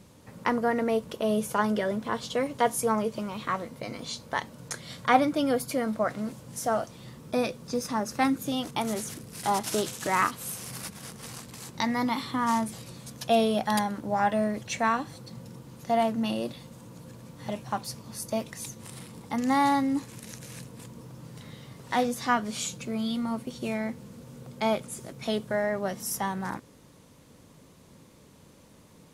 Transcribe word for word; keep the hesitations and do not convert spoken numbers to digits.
I'm going to make a stallion gelding pasture. That's the only thing I haven't finished, but I didn't think it was too important. So it just has fencing and this uh, fake grass. And then it has a um, water trough that I've made out of popsicle sticks. And then I just have a stream over here. It's a paper with some um,